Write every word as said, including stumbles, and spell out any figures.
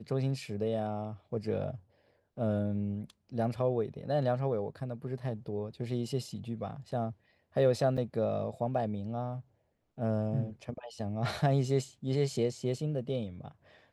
周星驰的呀，或者嗯梁朝伟的，但是梁朝伟我看的不是太多，就是一些喜剧吧，像还有像那个黄百鸣啊，嗯、嗯陈百祥啊，一些一些谐谐星的电影吧。